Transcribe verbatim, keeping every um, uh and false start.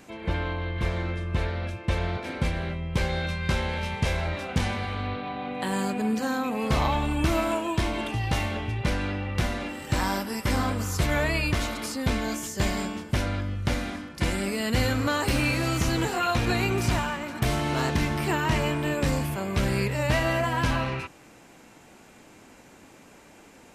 I've been down a long road. I've become a stranger to myself, digging in my heels and hoping time might be kinder if I waited out.